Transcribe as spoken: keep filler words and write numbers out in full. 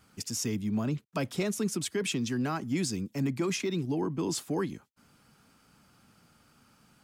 is to save you money by canceling subscriptions you're not using and negotiating lower bills for you.